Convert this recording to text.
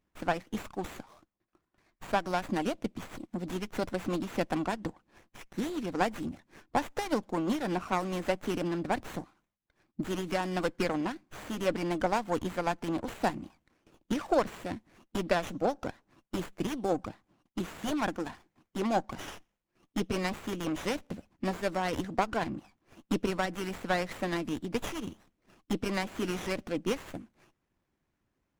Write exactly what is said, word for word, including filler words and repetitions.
своих искусах. Согласно летописи, в девятьсот восьмидесятом году в Киеве Владимир поставил кумира на холме за Теремным дворцом, деревянного перуна с серебряной головой и золотыми усами, и Хорса, и Дашбога, и Стрибога, и Семаргла, и Мокош, и приносили им жертвы, называя их богами, и приводили своих сыновей и дочерей, и приносили жертвы бесам,